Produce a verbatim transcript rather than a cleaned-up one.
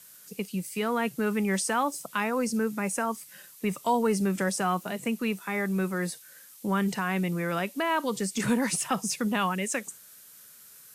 if you feel like moving yourself, I always move myself. We've always moved ourselves. I think we've hired movers one time and we were like, nah, we'll just do it ourselves from now on. It's